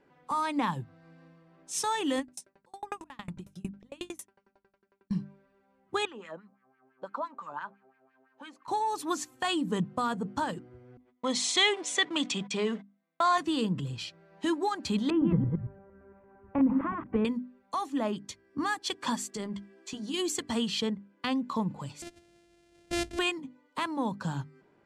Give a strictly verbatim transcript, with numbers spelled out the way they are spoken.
I know. Silence all around, if you please. William, the Conqueror, whose cause was favoured by the Pope, was soon submitted to by the English, who wanted leaders, and have been, of late, much accustomed to usurpation and conquest. Win and Morcar